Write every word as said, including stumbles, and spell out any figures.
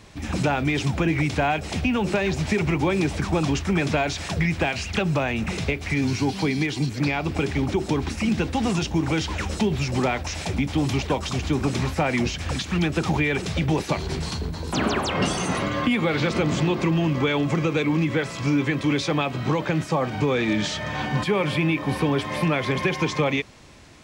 Dá mesmo para gritar e não tens de ter vergonha se quando o experimentares gritares também. É que o jogo foi mesmo desenhado para que o teu corpo sinta todas as curvas, todos os buracos e todos os toques dos teus adversários. Experimenta correr e boa sorte. E agora já estamos noutro mundo, é um verdadeiro universo de aventura chamado Broken Sword dois. George e Nico são as personagens desta história.